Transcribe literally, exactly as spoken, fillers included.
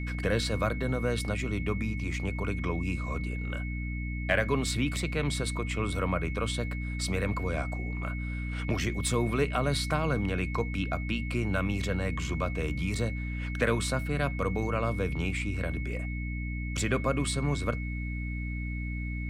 které se Vardenové snažili dobít již několik dlouhých hodin. Eragon s výkřikem se skočil z hromady trosek směrem k vojákům. Muži ucouvli, ale stále měli kopí a píky namířené k zubaté díře, kterou Saphira probourala ve vnější hradbě. Při dopadu se mu zvrt